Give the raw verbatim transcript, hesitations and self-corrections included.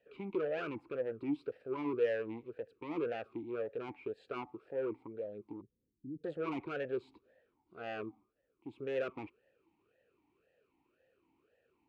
kink it around, it's going to reduce the flow there. If it's broad enough, you know, it can actually stop the fluid from going through. This one I kind of just, um, just made up my